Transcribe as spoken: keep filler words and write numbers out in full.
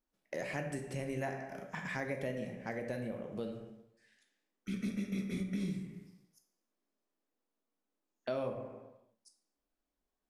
حد تاني لا، حاجة تانية، حاجة تانية وربنا. اه.